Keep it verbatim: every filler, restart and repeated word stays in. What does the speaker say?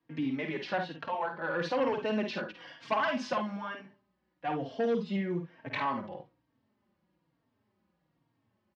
be maybe a trusted coworker or someone within the church. Find someone that will hold you accountable.